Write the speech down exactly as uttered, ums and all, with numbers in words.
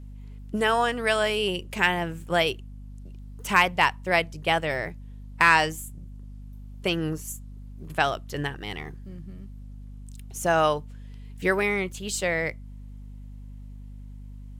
no one really kind of like tied that thread together as things developed in that manner. Mm-hmm. So if you're wearing a t-shirt